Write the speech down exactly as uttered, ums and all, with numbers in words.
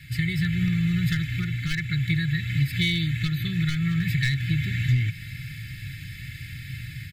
सीढ़ी से अनुमोदन सड़क पर कार्य प्रगतिरत है, जिसकी परसों ग्रामीणों ने शिकायत की थी।